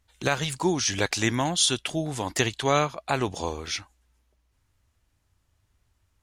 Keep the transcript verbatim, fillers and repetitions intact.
La rive gauche du lac Léman se trouve en territoire allobroge.